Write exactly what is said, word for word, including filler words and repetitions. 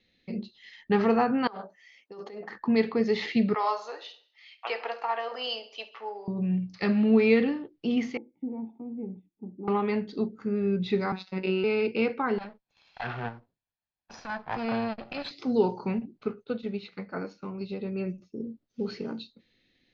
Na verdade, não. Ele tem que comer coisas fibrosas, que é para estar ali, tipo, a moer e isso é que desgasta os dentes. Normalmente o que desgasta é, é a palha. Aham, Só ok. que este louco, porque todos os bichos cá em casa são ligeiramente alucinados,